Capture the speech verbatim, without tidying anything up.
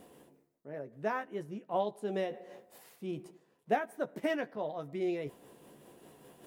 right? Like that is the ultimate feat. That's the pinnacle of being a